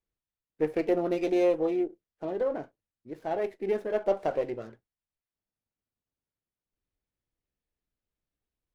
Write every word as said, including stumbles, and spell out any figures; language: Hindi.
फिर फिट इन होने के लिए वही, समझ रहे हो ना। ये सारा एक्सपीरियंस मेरा तब था पहली बार।